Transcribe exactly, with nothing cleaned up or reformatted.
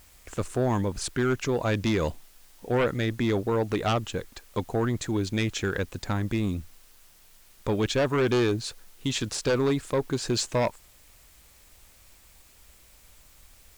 the form of a spiritual ideal, or it may be a worldly object, according to his nature at the time being. But whichever it is, he should steadily focus his thought